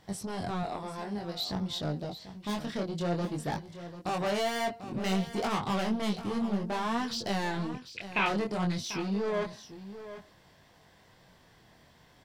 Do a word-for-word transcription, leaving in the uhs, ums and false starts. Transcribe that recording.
اسم آقا رو نوشتم ایشالله. حرف خیلی جالبی زد. آقای مهدی آه آقای مهدی نوربخش فعال دانشجویی و